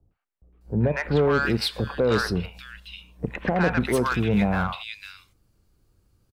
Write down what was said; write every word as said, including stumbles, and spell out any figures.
The next word is authority. It's kind of the word to you now.